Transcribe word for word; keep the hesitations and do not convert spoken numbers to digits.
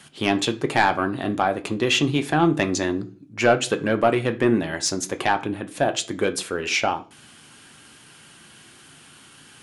He entered the cavern, and by the condition he found things in, judged that nobody had been there since the captain had fetched the goods for his shop.